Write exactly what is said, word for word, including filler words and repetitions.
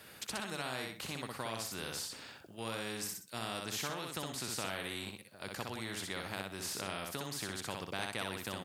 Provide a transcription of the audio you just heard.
time that I came across this was uh, the Charlotte Film Society a couple years ago had this uh, film series called the Back Alley Film